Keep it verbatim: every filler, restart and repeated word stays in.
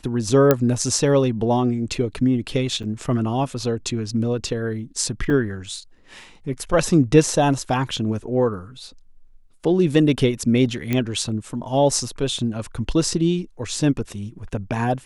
the reserve necessarily belonging to a communication from an officer to his military superiors, expressing dissatisfaction with orders, fully vindicates Major Anderson from all suspicion of complicity or sympathy with the bad